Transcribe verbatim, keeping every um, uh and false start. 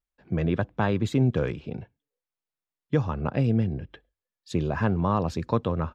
menivät päivisin töihin. Johanna ei mennyt, sillä hän maalasi kotona